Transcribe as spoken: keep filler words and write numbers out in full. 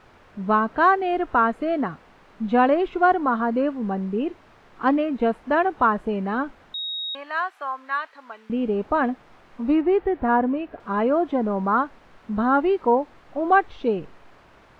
વાંકાનેર પાસેના જળેશ્વર મહાદેવ મંદિર અને જસદણ પાસેના મેલા સોમનાથ મંદિરે પણ વિવિધ ધાર્મિક આયોજનોમાં ભાવિકો ઉમટશે.